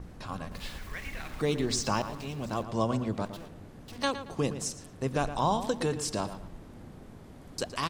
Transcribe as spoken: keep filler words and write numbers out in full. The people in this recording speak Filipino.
Upgrade your style game without blowing your budget? Check out Quince. They've got all the good stuff.